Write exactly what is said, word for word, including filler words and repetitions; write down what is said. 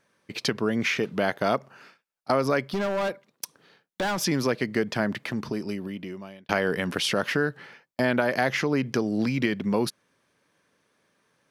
to bring shit back up, I was like, you know what? Now seems like a good time to completely redo my entire infrastructure. And I actually deleted most